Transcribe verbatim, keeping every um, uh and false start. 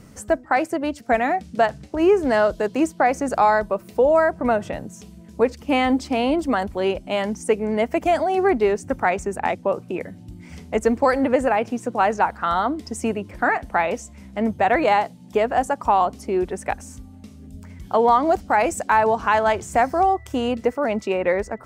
It's the price of each printer, but please note that these prices are before promotions, which can change monthly and significantly reduce the prices I quote here. It's important to visit I T supplies dot com to see the current price, and better yet, give us a call to discuss. Along with price, I will highlight several key differentiators across